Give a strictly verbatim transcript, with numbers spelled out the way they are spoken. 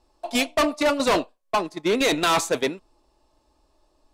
Kik bang chiang zong bang chi ding e na seven